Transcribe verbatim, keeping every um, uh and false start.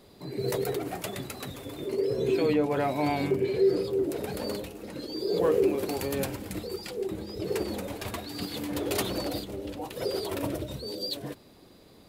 Show you what I'm um, working with over here.